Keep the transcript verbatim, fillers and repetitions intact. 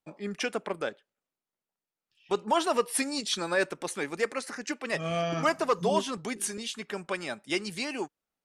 им что-то продать. Вот можно вот цинично на это посмотреть? Вот я просто хочу понять, у этого должен быть циничный компонент. Я не верю